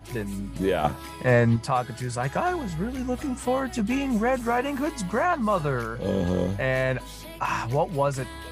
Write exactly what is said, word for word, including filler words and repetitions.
And yeah, and Takachu's like, I was really looking forward to being Red Riding Hood's grandmother. Uh-huh. And uh, what was it?